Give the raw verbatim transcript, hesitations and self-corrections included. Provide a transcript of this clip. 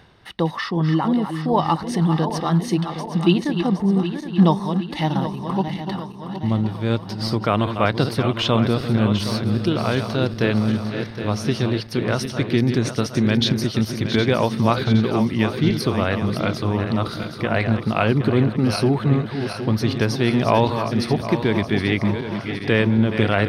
Doch schon lange vor achtzehnhundertzwanzig weder Tabu noch Terra Incognita. Man wird sogar noch weiter zurückschauen dürfen ins Mittelalter, denn was sicherlich zuerst beginnt, ist, dass die Menschen sich ins Gebirge aufmachen, um ihr Vieh zu weiden, also nach geeigneten Almgründen suchen und sich deswegen auch ins Hochgebirge bewegen. Denn bereits